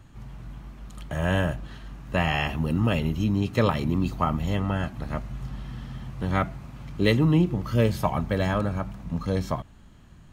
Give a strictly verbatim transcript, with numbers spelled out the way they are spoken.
อ่าแต่เหมือนใหม่ในที่นี้กระไหลนี่มีความแห้งมากนะครับนะครับเลนส์รุ่นนี้ผมเคยสอนไปแล้วนะครับผมเคยสอน